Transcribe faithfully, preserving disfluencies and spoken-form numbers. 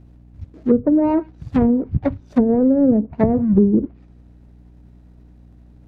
With a more a solo record deal.